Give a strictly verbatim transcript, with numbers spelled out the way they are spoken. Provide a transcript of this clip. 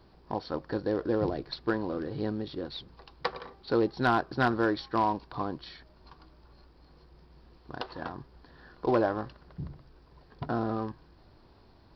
also, because they were, they were like spring-loaded. Him is just, so it's not, it's not a very strong punch. But, um, but whatever. Um,